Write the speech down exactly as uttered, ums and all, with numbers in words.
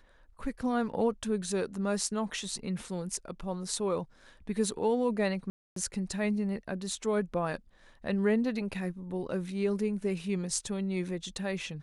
Quicklime ought to exert the most noxious influence upon the soil, because all organic matters contained in it are destroyed by it, and rendered incapable of yielding their humus to a new vegetation.